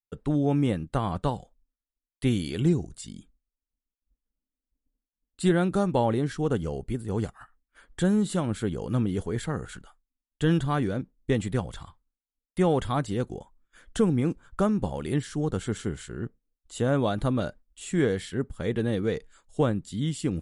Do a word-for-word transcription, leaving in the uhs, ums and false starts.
多面大盗第六集。既然甘宝林说的有鼻子有眼儿，真像是有那么一回事儿似的，侦查员便去调查。调查结果证明甘宝林说的是事实，前晚他们确实陪着那位患急性